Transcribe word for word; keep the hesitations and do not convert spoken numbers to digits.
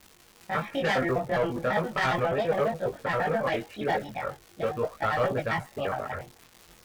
وقتی در لبنان بودم برنامه مورد دختران آیتی را دیدم یا دختران به دست می آورند.